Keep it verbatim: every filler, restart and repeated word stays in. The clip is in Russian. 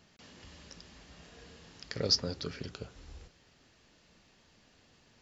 красная туфелька